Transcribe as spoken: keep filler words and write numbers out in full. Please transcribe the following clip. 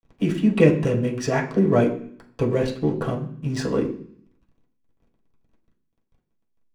If you get them exactly right, the rest will come easily.